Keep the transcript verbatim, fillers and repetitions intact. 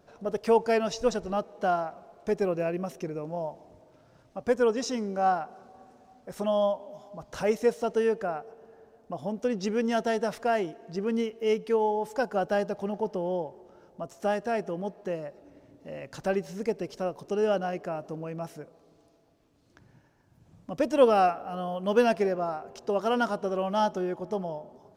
また教会の指導者となったペテロでありますけれども、ペテロ自身がその大切さというか、本当に自分に与えた深い、自分に影響を深く与えたこのことを伝えたいと思って語り続けてきたことではないかと思います。ペテロが述べなければきっと分からなかっただろうなということも